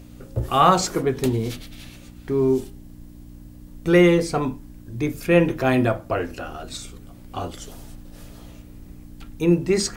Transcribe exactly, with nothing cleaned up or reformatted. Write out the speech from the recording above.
ask Bethany to play some different kind of palta also. also. In this